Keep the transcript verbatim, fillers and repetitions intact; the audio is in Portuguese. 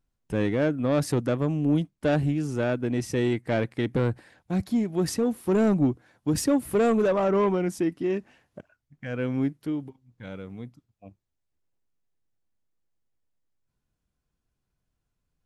Tá ligado? Nossa, eu dava muita risada nesse aí, cara. Que ele pergunta, aqui, você é o frango. Você é o frango da maromba, não sei o quê. Cara, muito bom, cara. Muito bom.